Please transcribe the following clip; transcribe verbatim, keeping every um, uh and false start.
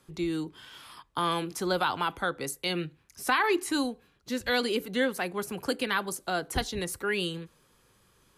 do um, to live out my purpose. And sorry to just early, if there was like where some clicking, I was uh, touching the screen.